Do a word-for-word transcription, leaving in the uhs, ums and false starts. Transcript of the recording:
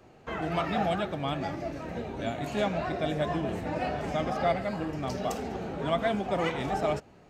Umat ini maunya kemana? Ya, itu yang mau kita lihat dulu. Sampai sekarang kan belum nampak. Nah, makanya Mukerwil ini salah